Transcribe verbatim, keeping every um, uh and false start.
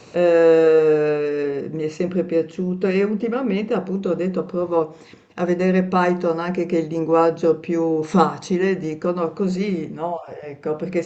eh, mi è sempre piaciuto e ultimamente appunto ho detto provo a vedere Python anche che è il linguaggio più facile, dicono così, no? Ecco, perché